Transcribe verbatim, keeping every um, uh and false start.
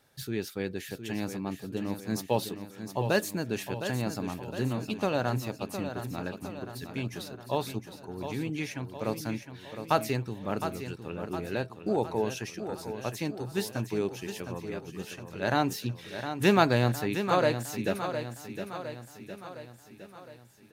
opisuje swoje doświadczenia z amantadyną w ten sposób. Obecne doświadczenia z amantadyną i tolerancja pacjentów na lek na grupce pięćset osób, około dziewięćdziesiąt procent pacjentów bardzo dobrze toleruje lek, u około sześć procent pacjentów występują przejściowe objawy gorszej tolerancji, wymagającej korekcji dawki.